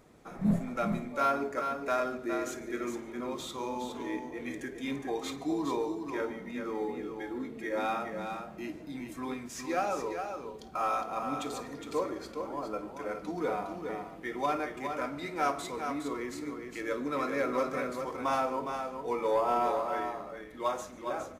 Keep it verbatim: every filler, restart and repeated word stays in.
fundamental capital de Sendero Luminoso eh, en este tiempo oscuro que ha vivido el Perú y que ha eh, influenciado a, a muchos escritores, ¿no? A la literatura eh, peruana, que también ha absorbido eso, que de alguna manera lo ha transformado o lo ha, eh, lo ha asimilado.